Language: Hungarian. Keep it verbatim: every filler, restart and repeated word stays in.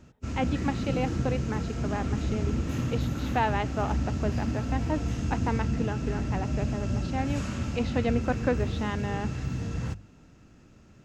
Egyik meséli a sztorit, másik tovább meséli, és felváltva adtak hozzá a történethez, aztán meg külön-külön kellett történetet mesélniük, és hogy amikor közösen